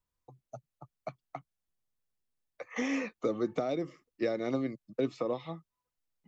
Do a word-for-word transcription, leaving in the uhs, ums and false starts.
طب انت عارف، يعني انا بالنسبه لي بصراحه